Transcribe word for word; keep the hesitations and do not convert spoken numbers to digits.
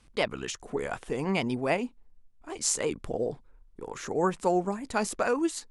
Devilish queer thing, anyway. I say, Paul, you're sure it's all right, I suppose?